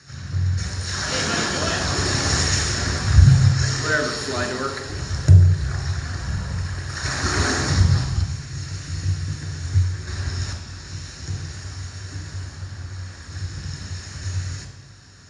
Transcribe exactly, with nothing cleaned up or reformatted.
Whatever, fly dork.